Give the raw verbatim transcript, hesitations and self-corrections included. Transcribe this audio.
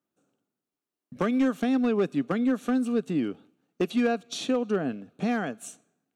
Bring your family with you. Bring your friends with you. If you have children, parents,